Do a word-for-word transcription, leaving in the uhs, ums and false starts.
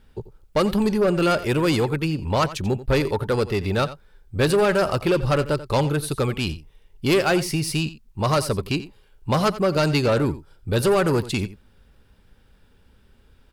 పంతొమ్మిది వందల ఇరవై ఒకటి మార్చి ముప్పై ఒకటవ తేదీన బెజవాడ అఖిల భారత Congress committee AICC మహాసభకి Mahatma Gandhi గారు బెజవాడ వచ్చి